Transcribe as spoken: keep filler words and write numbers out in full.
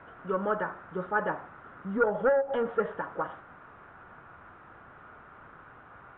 your mother, your father, your whole ancestor.